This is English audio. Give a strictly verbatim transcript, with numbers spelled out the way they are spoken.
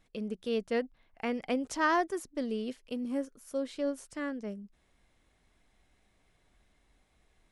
indicated an entire disbelief in his social standing.